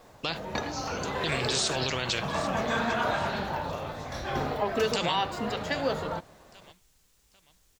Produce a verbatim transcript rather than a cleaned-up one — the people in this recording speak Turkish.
Ne? Dümdüz olur bence. 어 그래서 tamam. 나 진짜 최고였어.